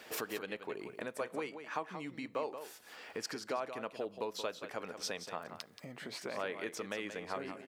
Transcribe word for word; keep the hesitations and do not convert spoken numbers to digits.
forgive iniquity. And it's like, wait, how can you be both? It's because God can uphold both sides of the covenant at the same time. Interesting. Like, it's amazing how he,